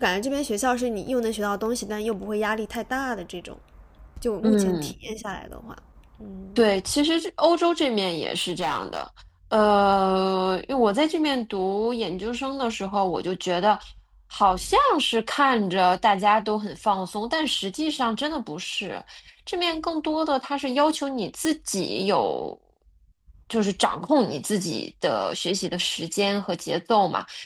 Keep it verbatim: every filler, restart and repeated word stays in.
感觉这边学校是你又能学到东西，但又不会压力太大的这种，就目前体验下来的话。嗯，嗯对，其实欧洲这面也是这样的。呃，因为我在这边读研究生的时候，我就觉得好像是看着大家都很放松，但实际上真的不是。这面更多的它是要求你自己有，就是掌控你自己的学习的时间和节奏嘛。